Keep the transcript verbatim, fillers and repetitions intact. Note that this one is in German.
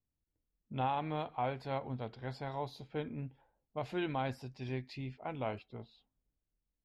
Name, Alter und Adresse herauszufinden, war für den Meisterdetektiv ein Leichtes.